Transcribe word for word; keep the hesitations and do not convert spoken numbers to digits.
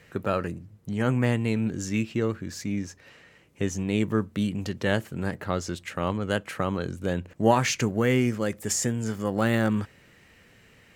about a young man named Ezekiel who sees his neighbor beaten to death, and that causes trauma. That trauma is then washed away like the sins of the Lamb.